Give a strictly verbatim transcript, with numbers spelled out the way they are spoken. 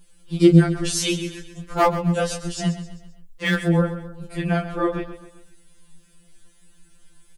He did not perceive the problem thus presented, therefore he could not probe it.